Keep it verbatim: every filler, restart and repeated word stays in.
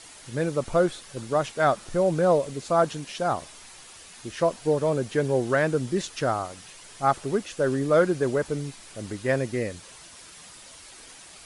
The men of the post had rushed out pell-mell at the sergeant's shout. The shot brought on a general random discharge, after which they reloaded their weapons and began again.